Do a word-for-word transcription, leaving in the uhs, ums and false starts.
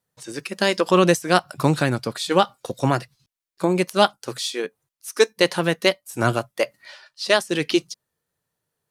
続けたいところですが、今回の特集はここまで。今月は特集、作って食べてつながって、シェアするキッチン。